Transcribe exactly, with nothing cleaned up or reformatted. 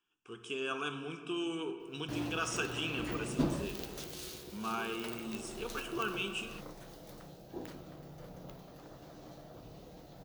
Porque ela é muito, muito engraçadinha, por assim dizer. Mas eu particularmente